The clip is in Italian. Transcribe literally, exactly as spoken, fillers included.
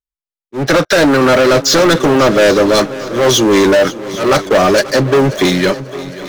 Intrattenne una relazione con una vedova, Rose Wheeler, dalla quale ebbe un figlio.